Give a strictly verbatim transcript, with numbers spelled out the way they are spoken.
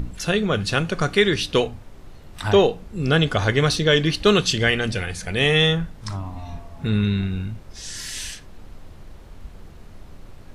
最後までちゃんと書ける人と何か励ましがいる人の違いなんじゃないですかね。あー、うん。